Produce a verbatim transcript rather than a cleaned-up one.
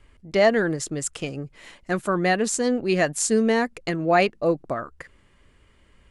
dead earnest, Miss King. And for medicine, we had sumac and white oak bark.